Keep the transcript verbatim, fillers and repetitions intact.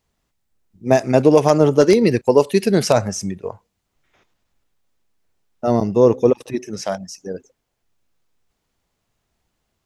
Me- Medal of Honor'da değil miydi? Call of Duty'nin sahnesi miydi o? Tamam, doğru, Call of Duty'nin sahnesiydi, evet.